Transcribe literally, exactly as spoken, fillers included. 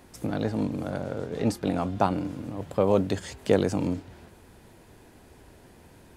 Med liksom, uh, innspilling av band og prøve å dyrke liksom